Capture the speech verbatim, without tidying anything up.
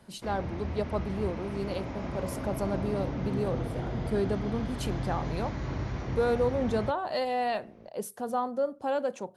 işler bulup yapabiliyoruz. Yine ekmek parası kazanabiliyor biliyoruz yani. Köyde bunun hiç imkanı yok. Böyle olunca da e, es- kazandığın para da çok